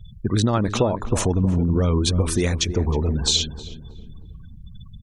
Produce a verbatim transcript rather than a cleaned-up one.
It was nine o'clock before the moon rose above the edge of the wilderness.